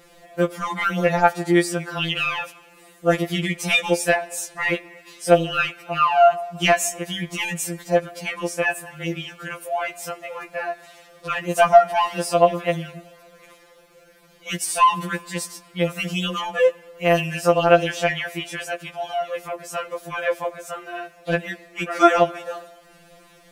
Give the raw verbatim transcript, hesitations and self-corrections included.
the program would have to do some kind of, like if you do table sets, right? So like, uh, yes, if you did some type of table sets, then maybe you could avoid something like that. But it's a hard problem to solve, and it's solved with just, you know, thinking a little bit, and there's a lot of other shinier features that people normally focus on before they focus on that. But it, it could all be done.